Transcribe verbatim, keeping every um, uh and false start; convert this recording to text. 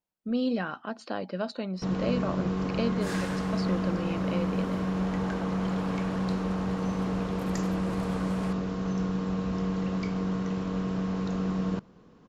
Mīļā, atstāju tev astoņdesmit eiro ēdienkartes pasūtamajiem ēdieniem.